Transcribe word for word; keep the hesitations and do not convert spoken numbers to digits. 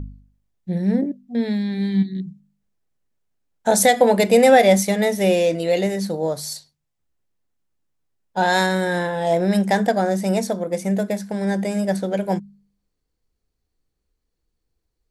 Mm. O sea, como que tiene variaciones de niveles de su voz. Ah, a mí me encanta cuando hacen eso porque siento que es como una técnica súper completa.